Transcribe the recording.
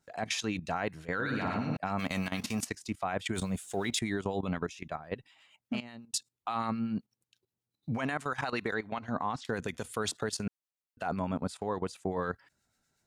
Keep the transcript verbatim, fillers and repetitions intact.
actually died very young um, in nineteen sixty-five. She was only forty-two years old whenever she died. And um, whenever Halle Berry won her Oscar, like the first person that moment was for was for